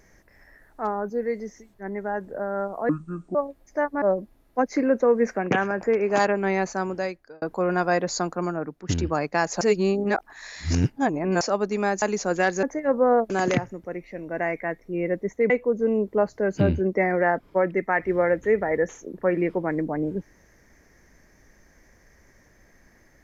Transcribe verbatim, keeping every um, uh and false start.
हजुर रेजिसी धन्यवाद। अहिलेको अवस्थामा पछिल्लो चौबिस घण्टामा चाहिँ एघार नयाँ सामुदायिक कोरोना भाइरस संक्रमणहरू पुष्टि भएका छन्। अवधिमा चालिस हजार चाहिँ अब उनीहरूले आफ्नो परीक्षण गराएका थिए र त्यस्तै जुन क्लस्टर छ जुन त्यहाँ एउटा बर्थडे पार्टीबाट चाहिँ भाइरस फैलिएको भन्ने भनिएको